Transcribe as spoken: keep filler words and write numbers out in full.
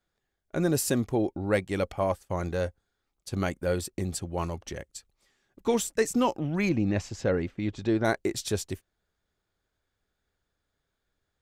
and then a simple regular pathfinder to make those into one object. Of course, it's not really necessary for you to do that. It's just if